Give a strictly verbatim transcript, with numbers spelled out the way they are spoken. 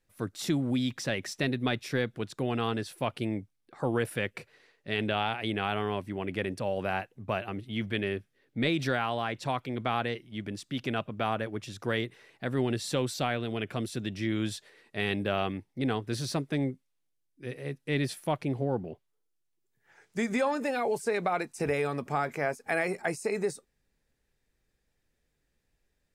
for two weeks. I extended my trip. What's going on is fucking horrific. And, uh, you know, I don't know if you want to get into all that, but um, you've been a major ally talking about it. You've been speaking up about it, which is great. Everyone is so silent when it comes to the Jews. And, um, you know, this is something, it, it is fucking horrible. The the only thing I will say about it today on the podcast, and I, I say this